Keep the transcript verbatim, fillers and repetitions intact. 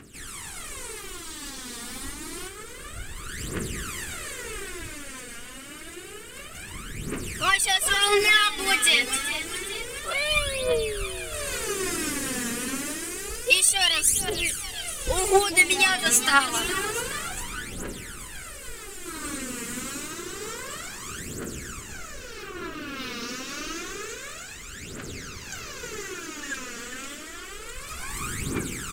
Ой, сейчас волна будет. Еще раз. Ого, до меня достало.